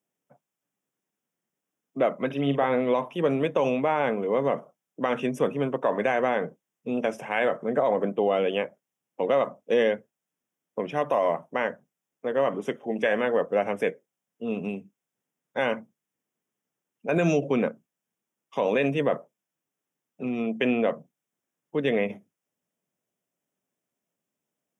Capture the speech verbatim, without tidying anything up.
แบบมันจะมีบางล็อกที่มันไม่ตรงบ้างหรือว่าแบบบางชิ้นส่วนที่มันประกอบไม่ได้บ้างอืมแต่สุดท้ายแบบมันก็ออกมาเป็นตัวอะไรเงี้ยผมก็แบบเออผมชอบต่อมากแล้วก็แบบรู้สึกภูมิใจมากแบบเวลาทำเสร็จอืมอืมอ่าแล้วในมุมคุณอ่ะของเล่นที่แบบอืมเป็นแบบพูดยังไง